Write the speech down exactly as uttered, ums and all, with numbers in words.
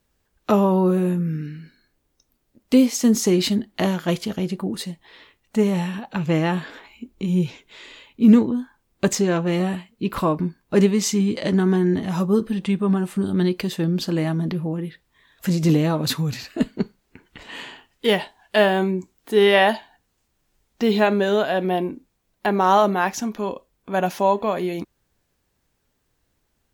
Og øhm, det Sensation er rigtig, rigtig god til, det er at være i, i nuet, og til at være i kroppen. Og det vil sige, at når man er hoppet ud på det dybe, og man har fundet ud af, at man ikke kan svømme, så lærer man det hurtigt. Fordi det lærer også hurtigt. Ja, øhm, det er det her med, at man er meget opmærksom på, hvad der foregår i en.